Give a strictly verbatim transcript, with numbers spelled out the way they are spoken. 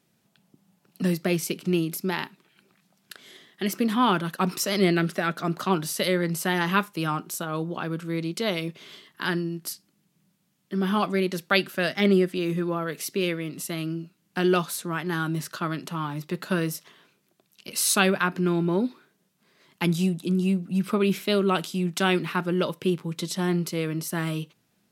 those basic needs met. And it's been hard. Like, I'm sitting here and I'm thinking, I can't just sit here and say I have the answer or what I would really do. And, and my heart really does break for any of you who are experiencing a loss right now in this current times, because it's so abnormal. And you and you you probably feel like you don't have a lot of people to turn to and say,